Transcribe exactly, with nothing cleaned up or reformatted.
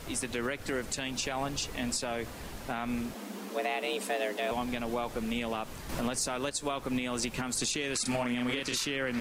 He's the director of Teen Challenge, and so um, without any further ado, I'm going to welcome Neil up. And let's so let's welcome Neil as he comes to share this morning, and we get to share in